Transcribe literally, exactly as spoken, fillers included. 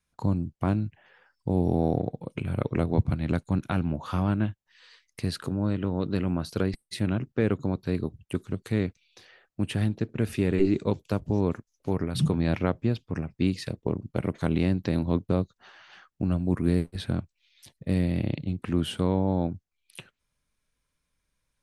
con pan o la, la aguapanela con almojábana, que es como de lo, de lo más tradicional, pero como te digo, yo creo que mucha gente prefiere y opta por, por las comidas rápidas, por la pizza, por un perro caliente, un hot dog, una hamburguesa, eh, incluso